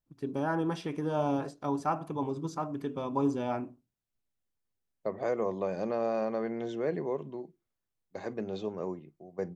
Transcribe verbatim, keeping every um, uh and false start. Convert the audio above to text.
بتبقى يعني ماشية كده، أو ساعات بتبقى مظبوط ساعات بتبقى بايظة يعني. طب حلو والله. انا انا بالنسبه لي برضو بحب النظام قوي،